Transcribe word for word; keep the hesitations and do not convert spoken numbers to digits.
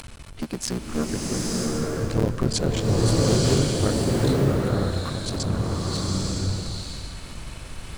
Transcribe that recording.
He could sing perfectly, until a procession was really part of the crowd across his nose.